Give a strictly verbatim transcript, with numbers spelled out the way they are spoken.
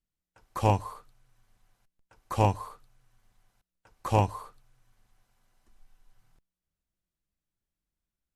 Koch, Koch, Koch.